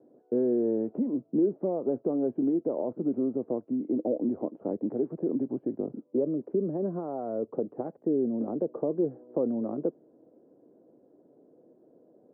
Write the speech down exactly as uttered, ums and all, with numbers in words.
Øh, Kim, nede fra Restaurant Resumé, der også har besluttet sig for at give en ordentlig håndsrækning. Kan du fortælle om det projekt også? Jamen, Kim, han har kontaktet nogle andre kokke for nogle andre